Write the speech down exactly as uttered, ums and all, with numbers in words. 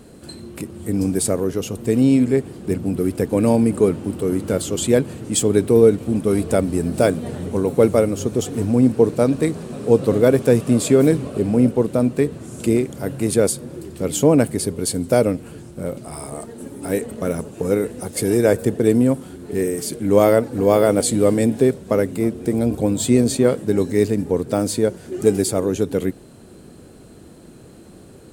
en un desarrollo sostenible, desde el punto de vista económico, desde el punto de vista social y sobre todo desde el punto de vista ambiental. Por lo cual para nosotros es muy importante otorgar estas distinciones, es muy importante que aquellas personas que se presentaron a, a, para poder acceder a este premio eh, lo hagan, lo hagan asiduamente para que tengan conciencia de lo que es la importancia del desarrollo territorial.